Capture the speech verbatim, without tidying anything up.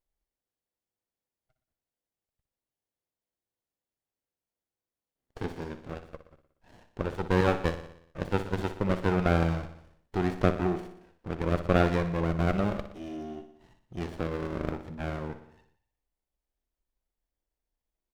Sí, sí, sí, por eso, por eso te digo que eso es, eso es como hacer una turista plus, porque vas con alguien de la mano y, y eso al final